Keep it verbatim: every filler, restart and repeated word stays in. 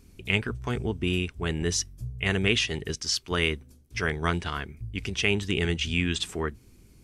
The anchor point will be when this animation is displayed during runtime. You can change the image used for